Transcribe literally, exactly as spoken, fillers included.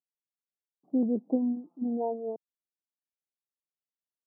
Или ты меня не...